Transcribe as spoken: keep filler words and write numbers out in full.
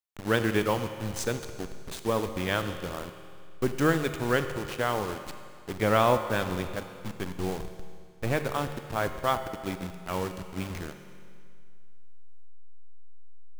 rendered it almost insensible to the swell of the Amazon, but during the torrential showers, the Garral family had to keep indoors. They had to occupy profitably these hours of leisure.